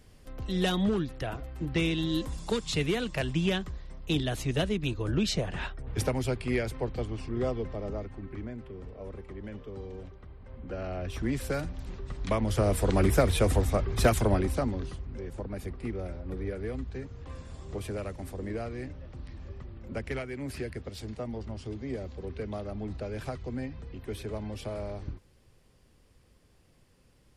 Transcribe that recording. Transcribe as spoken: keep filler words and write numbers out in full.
La multa del coche de alcaldía en la ciudad de Vigo. Luis Seara. Estamos aquí ás portas do xulgado para dar cumprimento ao requerimento da xuíza. Vamos a formalizar, xa, forza, xa formalizamos de forma efectiva no día de onte, pode dar a conformidade daquela denuncia que presentamos no seu día por o tema da multa de Jácome e que hoxe vamos a